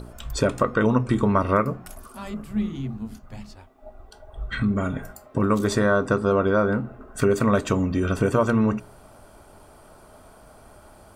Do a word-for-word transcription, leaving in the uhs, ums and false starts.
O sea, pega unos picos más raros. Vale, pues lo que sea trato de variedades, ¿eh? Cerveza no la he hecho aún, tío. La cerveza va a hacerme mucho.